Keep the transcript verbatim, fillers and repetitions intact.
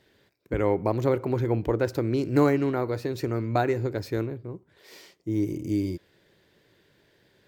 Pero vamos a ver cómo se comporta esto en mí, no en una ocasión, sino en varias ocasiones, ¿no? Y... y...